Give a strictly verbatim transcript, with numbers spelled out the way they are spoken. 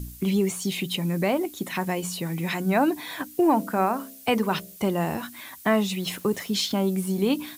lui aussi futur Nobel, qui travaille sur l'uranium, ou encore Edward Teller, un juif autrichien exilé